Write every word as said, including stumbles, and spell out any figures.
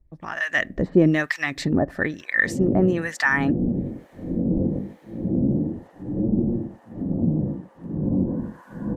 father that, that she had no connection with for years, and, and he was dying.